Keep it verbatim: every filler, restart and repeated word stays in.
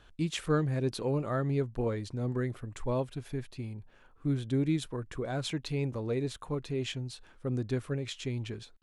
Each firm had its own army of boys numbering from twelve to fifteen, whose duties were to ascertain the latest quotations from the different exchanges.